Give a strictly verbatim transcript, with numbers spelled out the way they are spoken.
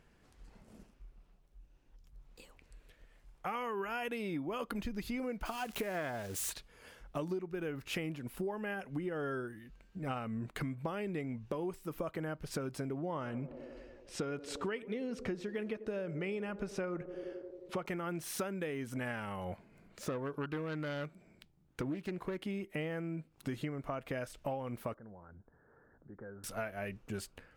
Alrighty, welcome to the Human Podcast. A little bit of change in format. We are um, combining both the fucking episodes into one. So it's great news because you're going to get the main episode fucking on Sundays now. So we're, we're doing uh, the Weekend Quickie and the Human Podcast all in fucking one. Because I, I just